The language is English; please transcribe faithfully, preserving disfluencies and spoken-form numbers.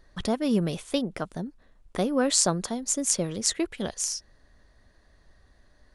Whatever you may think of them, they were sometimes sincerely scrupulous.